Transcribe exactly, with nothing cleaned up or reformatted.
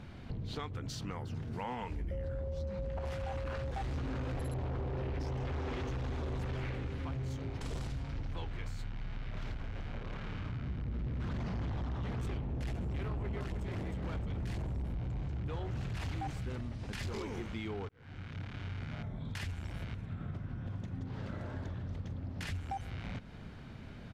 Something smells wrong in here. Fight soldiers. Focus. You two, get over here and take these weapons. Don't use them until I give the order.